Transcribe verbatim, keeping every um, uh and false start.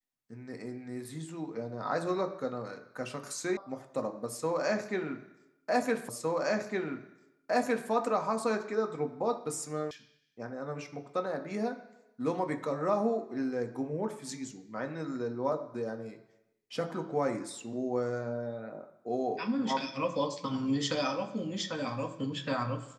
ان ان زيزو، يعني عايز اقول لك انا كشخصيه محترم، بس هو اخر اخر بس هو اخر اخر فتره حصلت كده دروبات، بس ما يعني انا مش مقتنع بيها. اللي هما بيكرهوا الجمهور في زيزو، مع ان ال- الواد يعني شكله كويس و, يا و... عم مش هيعرفوا اصلا، مش هيعرفوا مش هيعرفوا مش هيعرفوا.